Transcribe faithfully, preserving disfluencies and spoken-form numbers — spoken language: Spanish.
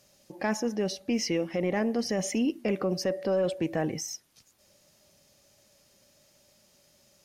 casas de hospicio, generándose así el concepto de hospitales.